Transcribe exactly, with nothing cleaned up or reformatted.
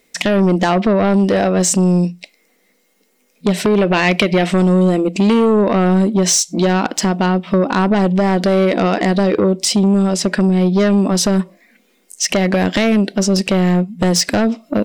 skrev i min dagbog om det, og var sådan, jeg føler bare ikke, at jeg får noget ud af mit liv, og jeg, jeg tager bare på arbejde hver dag, og er der i otte timer, og så kommer jeg hjem, og så skal jeg gøre rent, og så skal jeg vaske op, og